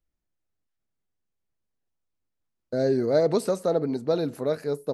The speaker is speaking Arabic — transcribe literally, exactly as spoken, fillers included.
ايوه. أيوة، بص يا اسطى، انا بالنسبه لي الفراخ يا اسطى